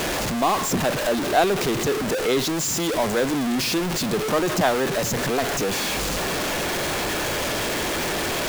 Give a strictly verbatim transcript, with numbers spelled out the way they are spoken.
Marx had allocated the agency of revolution to the proletariat as a collective.